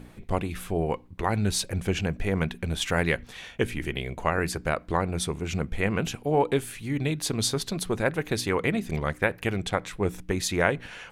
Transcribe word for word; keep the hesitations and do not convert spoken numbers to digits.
body for blindness and vision impairment in Australia. If you've any inquiries about blindness or vision impairment, or if you need some assistance with advocacy or anything like that, get in touch with B C A.